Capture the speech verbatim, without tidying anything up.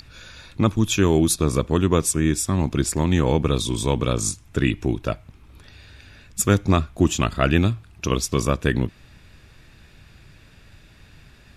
Napućio usta za poljubac i samo prislonio obraz uz obraz tri puta. Cvetna kućna haljina, čvrsto zategnut